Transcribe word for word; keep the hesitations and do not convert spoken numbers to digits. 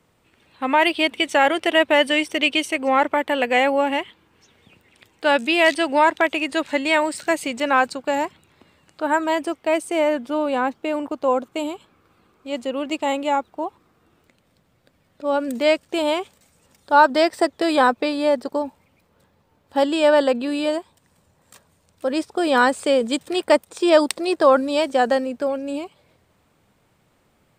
हमारे खेत के चारों तरफ है जो इस तरीके से ग्वारपाठा लगाया हुआ है। तो अभी है जो ग्वारपाठे की जो फलियाँ उसका सीज़न आ चुका है। तो हम है जो कैसे है जो यहाँ पे उनको तोड़ते हैं ये ज़रूर दिखाएंगे आपको। तो हम देखते हैं। तो आप देख सकते हो यहाँ पे ये जो फली है वह लगी हुई है और इसको यहाँ से जितनी कच्ची है उतनी तोड़नी है, ज़्यादा नहीं तोड़नी है।